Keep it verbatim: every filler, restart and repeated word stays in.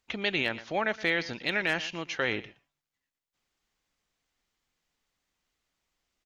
Committee on Foreign Affairs and International Trade.